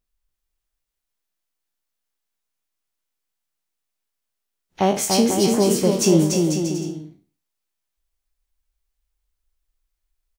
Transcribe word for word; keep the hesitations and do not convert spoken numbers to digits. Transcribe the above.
x two equals fifteen.